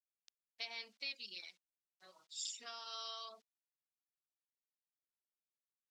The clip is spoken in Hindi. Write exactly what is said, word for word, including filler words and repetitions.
पहनते भी हैं। अच्छा